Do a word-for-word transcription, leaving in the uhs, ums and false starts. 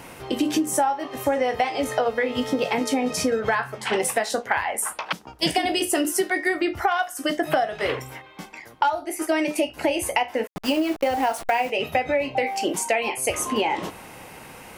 If you can solve it before the event is over, you can get entered into a raffle to win a special prize. There's going to be some super groovy props with a photo booth. All of this is going to take place at the Union Fieldhouse Friday, February thirteenth, starting at six p m